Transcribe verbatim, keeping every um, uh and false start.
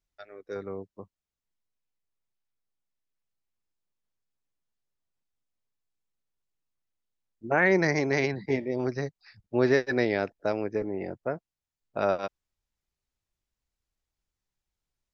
मन होते हैं लोगों को। नहीं नहीं नहीं नहीं नहीं, मुझे मुझे नहीं आता, मुझे नहीं आता।